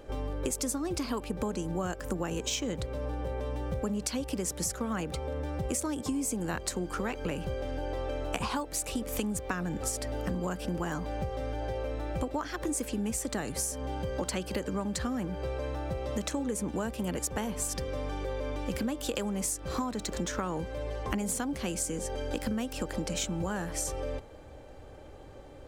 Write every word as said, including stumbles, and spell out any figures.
It's designed to help your body work the way it should. When you take it as prescribed, it's like using that tool correctly. It helps keep things balanced and working well. But what happens if you miss a dose or take it at the wrong time? The tool isn't working at its best. It can make your illness harder to control, and in some cases, it can make your condition worse.